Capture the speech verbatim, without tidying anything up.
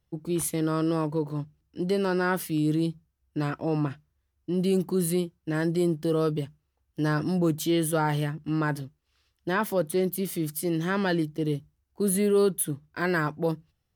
puku ise n'ọnụọgụgụ, ndị nọ n'afọ iri na ụma, ndị nkụzi na ndị ntorobịa, na mgbochi ịzụ ahịa mmadụ. N'afọ twenty fifteen, ha malitere kụziri otu a na-akpọ